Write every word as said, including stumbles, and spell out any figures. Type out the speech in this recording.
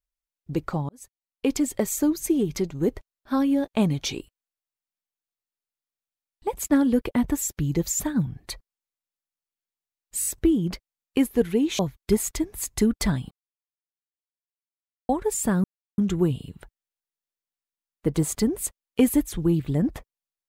because it is associated with higher energy. Let's now look at the speed of sound. Speed is the ratio of distance to time. For a sound wave, the distance is its wavelength